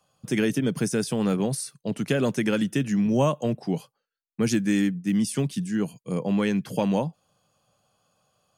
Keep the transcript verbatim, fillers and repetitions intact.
L'intégralité de mes prestations en avance, en tout cas l'intégralité du mois en cours. Moi, j'ai des, des missions qui durent euh, en moyenne trois mois.